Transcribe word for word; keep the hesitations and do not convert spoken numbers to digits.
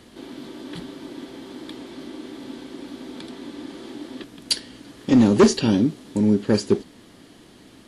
And now this time, when we press the